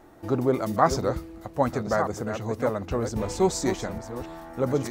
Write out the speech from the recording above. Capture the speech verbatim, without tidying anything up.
Goodwill Ambassador appointed by the St. Lucia Hotel and Tourism Association,